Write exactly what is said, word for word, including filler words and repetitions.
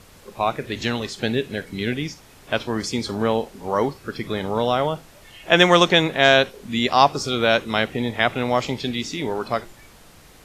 pocket. They generally spend it in their communities. That's where we've seen some real growth, particularly in rural Iowa. And then we're looking at the opposite of that, in my opinion, happening in Washington, D C, where we're talking